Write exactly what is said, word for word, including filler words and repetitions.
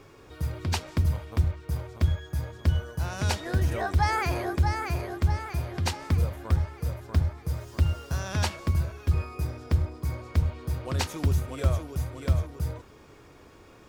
One and two is for y'all.